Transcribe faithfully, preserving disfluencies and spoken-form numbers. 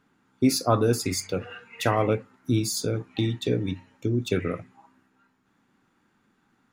His other sister, Charlotte, is a teacher with two children.